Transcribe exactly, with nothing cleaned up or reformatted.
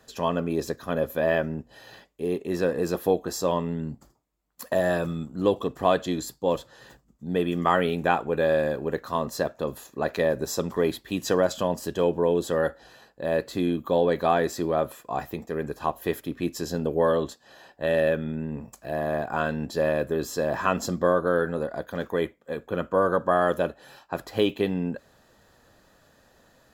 Astronomy is a kind of um, is a is a focus on um, local produce, but maybe marrying that with a with a concept of like uh, there's some great pizza restaurants, the Dobros, or uh, two Galway guys who have, I think they're in the top fifty pizzas in the world. Um, uh, and uh, there's uh, Hanson Burger, another a kind of great uh, kind of burger bar that have taken